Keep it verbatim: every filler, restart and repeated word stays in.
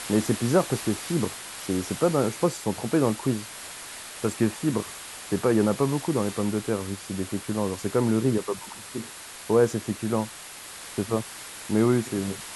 Mais c'est bizarre parce que Fibre, c'est c'est pas dans- je pense qu'ils se sont trompés dans le quiz. Parce que Fibre, c'est pas, il y en a pas beaucoup dans les pommes de terre, vu que c'est des féculents. Genre, c'est comme le riz, il y a pas beaucoup de fibres. Ouais, c'est féculent, c'est ça. Mais oui, c'est.